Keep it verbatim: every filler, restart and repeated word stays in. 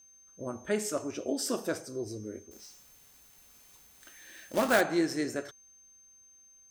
or on Pesach, which are also festivals of miracles. And one of the ideas is that